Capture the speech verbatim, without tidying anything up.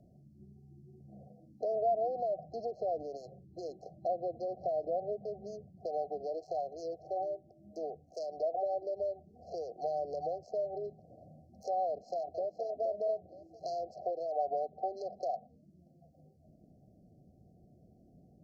انگارهای مخصوص سریانی یک. آزادگاه سردار حفظی سماگذار شهری اصفهان دو. صندوق معلمان سه. معلمان شهری چهار. شهردار شهروندان پنج. خرم‌آباد پل نقطه